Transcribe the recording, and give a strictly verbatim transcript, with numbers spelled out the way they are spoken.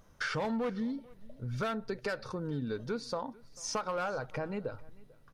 Champ Maudit, vingt-quatre mille deux cents Sarlat-la-Canéda